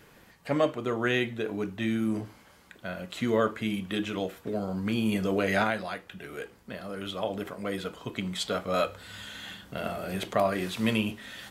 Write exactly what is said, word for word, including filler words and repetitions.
come up with a rig that would do uh, Q R P digital for me the way I like to do it. Now there's all different ways of hooking stuff up. Uh, there's probably as many